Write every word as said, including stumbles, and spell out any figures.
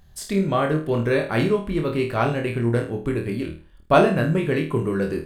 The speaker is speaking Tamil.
ஆஸ்டின் மாடு போன்ற ஐரோப்பிய வகை கால்நடைகளுடன் ஒப்பிடுகையில் பல நன்மைகளைக் கொண்டுள்ளது.